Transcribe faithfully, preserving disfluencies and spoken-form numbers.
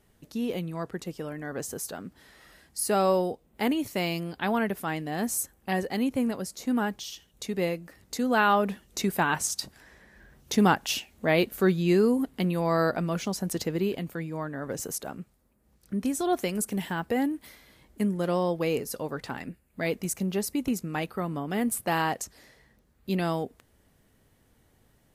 and your particular nervous system. So anything, I want to define this as anything that was too much, too big, too loud, too fast, too much, right? For you and your emotional sensitivity and for your nervous system. And these little things can happen in little ways over time, right? These can just be these micro moments that, you know,